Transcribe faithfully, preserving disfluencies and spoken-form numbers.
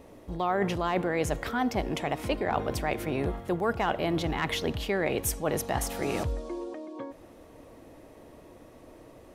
large libraries of content and try to figure out what's right for you. The workout engine actually curates what is best for you.